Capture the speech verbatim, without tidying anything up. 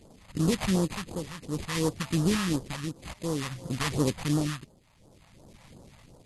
Люди научиться жить в своей определенной, ходить в школу, удерживаться нам.